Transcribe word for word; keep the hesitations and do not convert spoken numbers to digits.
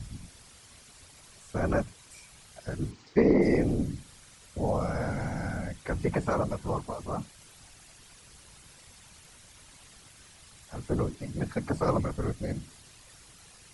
سنة ألفين وكان في كأس العالم ألفين وأربعة صح؟ ألفين واثنين نسخة كأس العالم ألفين واثنين